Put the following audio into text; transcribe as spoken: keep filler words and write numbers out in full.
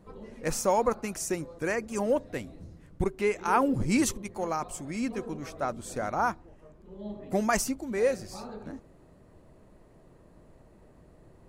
Essa obra tem que ser entregue ontem, porque há um risco de colapso hídrico do estado do Ceará com mais cinco meses, né?